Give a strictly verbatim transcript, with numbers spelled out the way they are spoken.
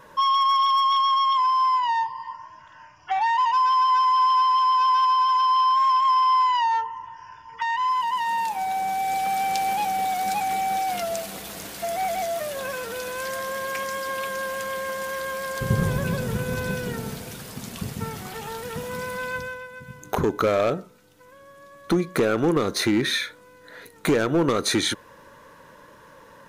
খোকা, তুই কেমন আছিস? কেমন আছিস?